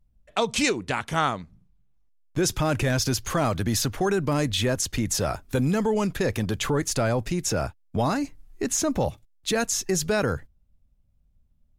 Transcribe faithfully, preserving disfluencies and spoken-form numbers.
L Q dot com. This podcast is proud to be supported by Jets Pizza, the number one pick in Detroit-style pizza. Why? It's simple. Jets is better.